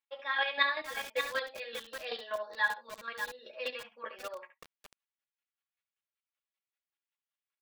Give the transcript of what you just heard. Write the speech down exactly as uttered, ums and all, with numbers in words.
no cabe nada, entonces tengo el, el, el, la, el, el descubridor.